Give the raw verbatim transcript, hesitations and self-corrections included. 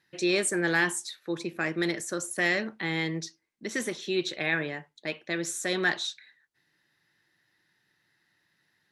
ideas in the last forty-five minutes or so, and this is a huge area. Like there is so much